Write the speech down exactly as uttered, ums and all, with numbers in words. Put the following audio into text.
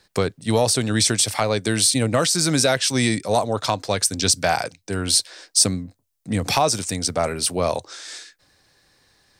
But you also in your research have highlighted there's, you know, narcissism is actually a lot more complex than just bad. There's some, you know, positive things about it as well.